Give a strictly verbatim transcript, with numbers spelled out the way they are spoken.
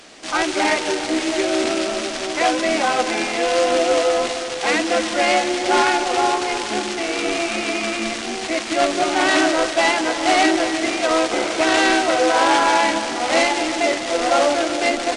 I'm glad to see you, tell me how be you, and the friends I'm longing to meet. If you're from Alabama, Tennessee, or Caroline, any Miss Rhoda, Miss